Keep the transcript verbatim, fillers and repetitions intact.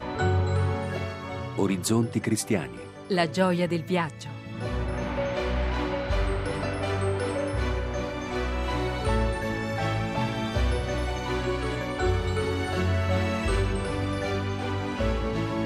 Orizzonti cristiani. La gioia del viaggio.